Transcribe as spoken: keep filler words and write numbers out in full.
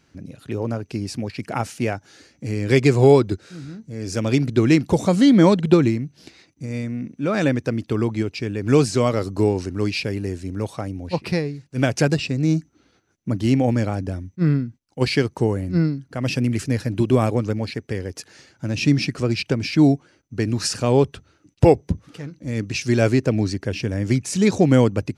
נניח ליאור נרקיס, מושיק אפיה, רגב הוד, mm-hmm. זמרים גדולים, כוכבים מאוד גדולים, לא היה להם את המיתולוגיות שלהם, לא זוהר ארגוב, הם לא ישי לוי, הם לא חיים מושי. אוקיי. Okay. ומהצד השני, מגיעים עומר אדם, mm. אושר כהן, mm. כמה שנים לפני כן, דודו אהרון ומשה פרץ, אנשים שכבר השתמשו בנוסחאות פופ, כן. בשביל להביא את המוזיקה שלהם, והצליחו מאוד בתק...